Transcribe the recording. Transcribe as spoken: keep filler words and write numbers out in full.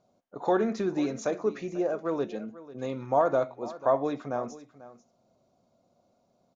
According to the Encyclopedia of Religion, the name Marduk was probably pronounced